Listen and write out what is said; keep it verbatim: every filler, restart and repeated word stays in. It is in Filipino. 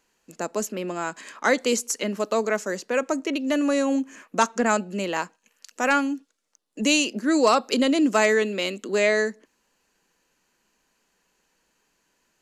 Tapos may mga artists and photographers. Pero pag tinignan mo yung background nila, parang they grew up in an environment where